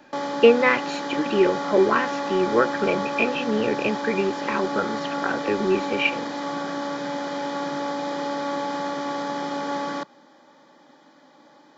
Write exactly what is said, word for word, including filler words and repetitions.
In that studio, Hawasti Workman engineered and produced albums for other musicians.